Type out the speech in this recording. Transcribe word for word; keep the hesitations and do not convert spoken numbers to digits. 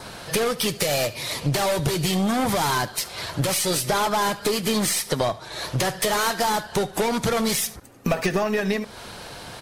Телките да обединуваат, да создаваат единство, да трагаат по компромис. Македонија нема